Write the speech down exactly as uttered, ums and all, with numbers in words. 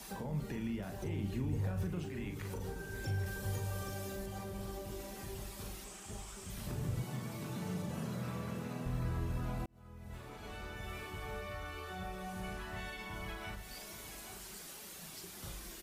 com.au κάθετος Greek.